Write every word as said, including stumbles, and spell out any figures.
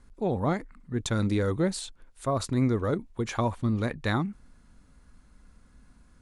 "All right," returned the ogress, fastening the rope which Halfman let down.